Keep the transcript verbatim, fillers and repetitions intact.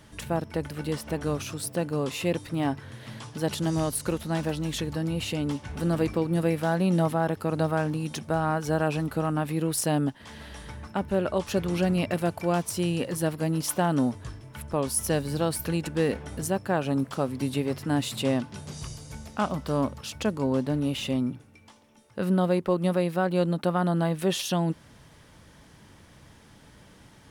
czwartek dwudziestego szóstego sierpnia. Zaczynamy od skrótu najważniejszych doniesień. W Nowej Południowej Walii nowa rekordowa liczba zarażeń koronawirusem. Apel o przedłużenie ewakuacji z Afganistanu. W Polsce wzrost liczby zakażeń COVID dziewiętnaście. A oto szczegóły doniesień. W Nowej Południowej Walii odnotowano najwyższą